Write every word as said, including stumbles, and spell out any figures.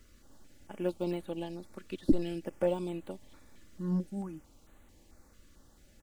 a los venezolanos porque ellos tienen un temperamento muy